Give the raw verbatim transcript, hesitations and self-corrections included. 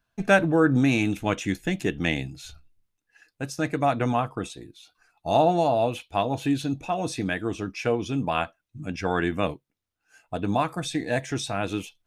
think that word means what you think it means. Let's think about democracies. All laws, policies, and policymakers are chosen by majority vote. A democracy exercises